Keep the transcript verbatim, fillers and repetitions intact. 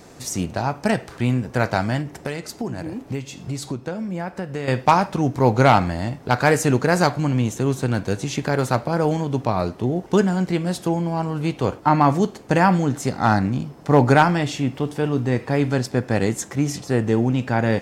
SIDA PrEP, prin tratament preexpunere. Mm. Deci discutăm, iată, de patru programe la care se lucrează acum în Ministerul Sănătății și care o să apară unul după altul până în trimestrul unu anul viitor. Am avut prea mulți ani programe și tot felul de cai verzi pe pereți scrise de unii care